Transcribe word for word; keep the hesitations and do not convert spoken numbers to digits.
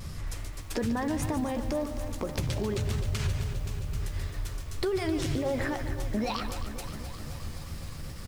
Tu hermano está muerto por tu culpa. Tú le lo dejaste...